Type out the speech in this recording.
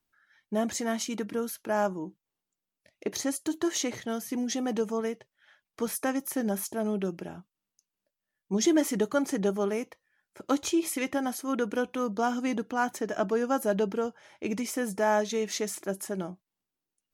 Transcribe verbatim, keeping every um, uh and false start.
nám přináší dobrou zprávu. I přes toto všechno si můžeme dovolit postavit se na stranu dobra. Můžeme si dokonce dovolit v očích světa na svou dobrotu bláhově doplácet a bojovat za dobro, i když se zdá, že je vše ztraceno.